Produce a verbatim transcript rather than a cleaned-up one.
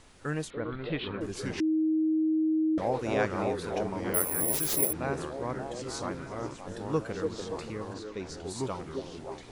Earnest repetition of this all the agony of such a moment. Circe at last brought her to the silence, and to look at her with a tearless face of stone.